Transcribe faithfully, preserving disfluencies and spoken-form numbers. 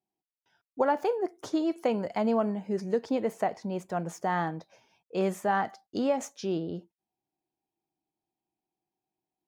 Well, I think the key thing that anyone who's looking at this sector needs to understand is that E S G